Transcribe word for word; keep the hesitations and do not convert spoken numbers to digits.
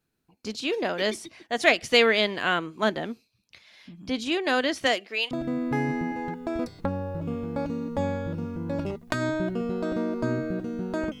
Did you notice? That's right, because they were in um, London. Mm-hmm. Did you notice that Green...